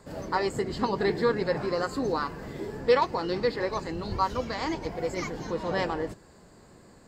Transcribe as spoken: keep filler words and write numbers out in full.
avesse diciamo tre giorni per dire la sua, però quando invece le cose non vanno bene, e per esempio su questo tema del